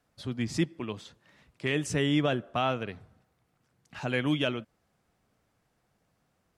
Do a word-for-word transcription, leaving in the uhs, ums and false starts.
a sus discípulos que Él se iba al Padre. Aleluya.